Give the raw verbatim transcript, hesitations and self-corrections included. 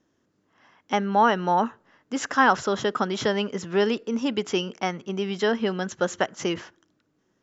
and more and more this kind of social conditioning is really inhibiting an individual human's perspective